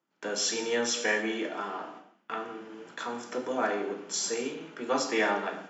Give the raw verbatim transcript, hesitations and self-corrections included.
the seniors very uh uncomfortable I would say because they are like